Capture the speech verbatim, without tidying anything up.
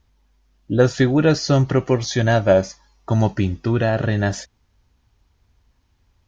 Las figuras son proporcionadas como pintura renacentista.